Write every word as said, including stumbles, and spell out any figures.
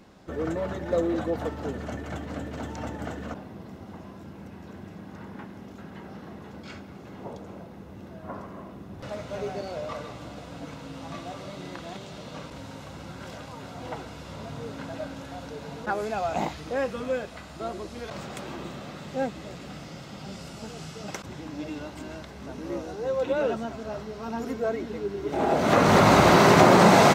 When no need, we'll go for two. Tahu ini apa? Eh, dulu. Dah berkira. Eh. Eh, wadah. Mana hari hari?